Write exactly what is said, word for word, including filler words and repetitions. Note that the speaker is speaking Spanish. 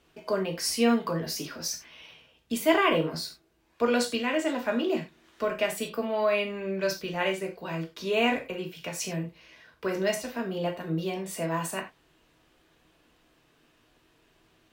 conexión con los hijos. Y cerraremos por los pilares de la familia, porque así como en los pilares de cualquier edificación, pues nuestra familia también se basa